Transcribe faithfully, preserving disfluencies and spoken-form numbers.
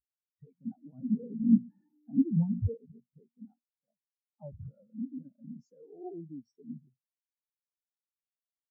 taken up one way, and, and one way has taken up uh, opera, and, you know, and so all these things